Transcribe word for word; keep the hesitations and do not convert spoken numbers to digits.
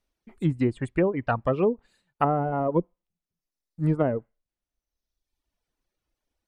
и здесь успел, и там пожил. А вот, не знаю,